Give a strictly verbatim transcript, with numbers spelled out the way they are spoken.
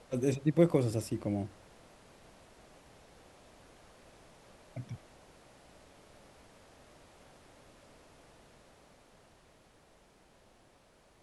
ese tipo de cosas así como...